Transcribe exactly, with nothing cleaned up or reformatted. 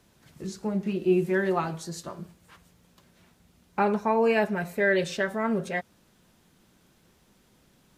It's going to be a very loud system. Out in the hallway, I have my Faraday chevron, which